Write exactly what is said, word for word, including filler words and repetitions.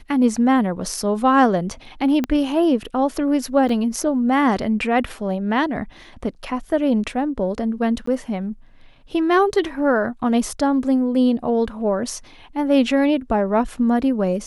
and his manner was so violent, and he behaved all through his wedding in so mad and dreadful a manner, that Catherine trembled and went with him. He mounted her on a stumbling lean old horse, and they journeyed by rough muddy ways